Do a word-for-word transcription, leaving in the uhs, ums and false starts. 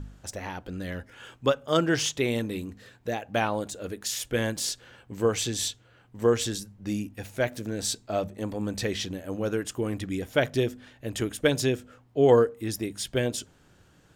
has to happen there. But understanding that balance of expense versus versus the effectiveness of implementation, and whether it's going to be effective and too expensive, or is the expense